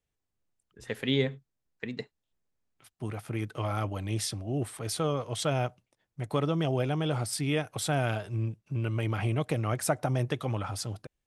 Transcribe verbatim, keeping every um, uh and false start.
Se fríe, frite. Pura frita. Ah, buenísimo. Uf, eso, o sea, me acuerdo mi abuela me los hacía, o sea, n- n- me imagino que no exactamente como los hacen ustedes.